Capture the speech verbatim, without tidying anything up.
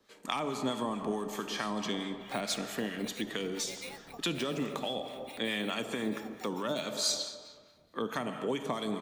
I was never on board for challenging pass interference because it's a judgment call. And I think the refs are kind of boycotting